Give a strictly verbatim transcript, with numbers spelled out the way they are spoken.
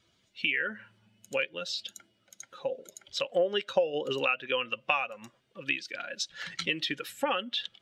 here, whitelist, coal. So only coal is allowed to go into the bottom of these guys. Into the front,